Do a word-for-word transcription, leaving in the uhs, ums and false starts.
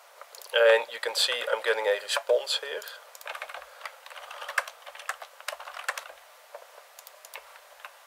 And you can see I'm getting a response here.